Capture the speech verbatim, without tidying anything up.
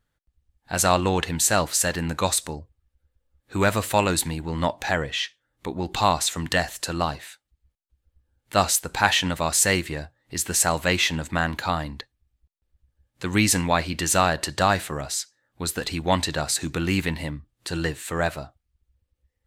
As our Lord himself said in the Gospel, "Whoever follows me will not perish, but will pass from death to life." Thus the passion of our Saviour is the salvation of mankind. The reason why he desired to die for us was that he wanted us who believe in him to live forever.